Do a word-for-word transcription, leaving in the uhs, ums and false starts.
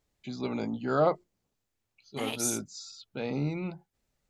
She's living in Europe. So nice. I visited Spain.